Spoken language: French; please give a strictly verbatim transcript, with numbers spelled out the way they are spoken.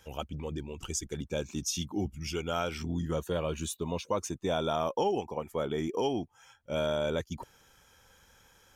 ont rapidement démontré ses qualités athlétiques au plus jeune âge, où il va faire justement, je crois que c'était à la O, encore une fois à l'A O, euh, là qui